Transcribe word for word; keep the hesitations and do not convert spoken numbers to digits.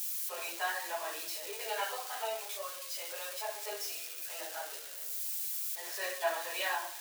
Porque están en los boliches. Viste que en la costa no hay mucho boliche, pero en Villa Gesell sí, hay bastante. Entonces la mayoría